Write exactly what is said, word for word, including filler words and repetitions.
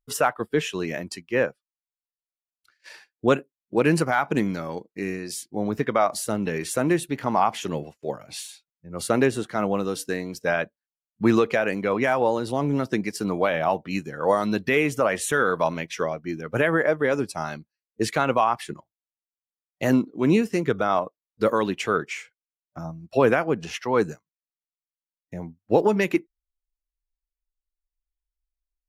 sacrificially and to give. What what ends up happening, though, is when we think about Sundays, Sundays become optional for us. You know, Sundays is kind of one of those things that we look at it and go, yeah, well, as long as nothing gets in the way, I'll be there. Or on the days that I serve, I'll make sure I'll be there. But every every other time is kind of optional. And when you think about the early church, um, boy, that would destroy them. And what would make it